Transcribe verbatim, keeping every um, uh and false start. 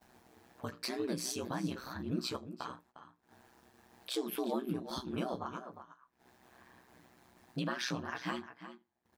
我真的喜欢你很久了，就做我女朋友吧。你把手拿开。